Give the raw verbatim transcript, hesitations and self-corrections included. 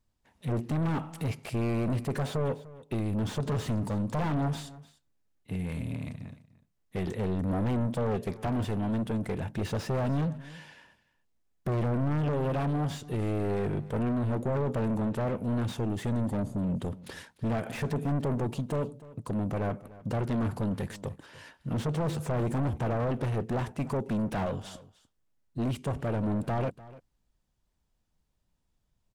El tema es que en este caso eh, nosotros encontramos eh, el, el momento, detectamos el momento en que las piezas se dañan, pero no logramos eh, ponernos de acuerdo para encontrar una solución en conjunto. La, yo te cuento un poquito como para darte más contexto. Nosotros fabricamos paragolpes de plástico pintados, listos para montar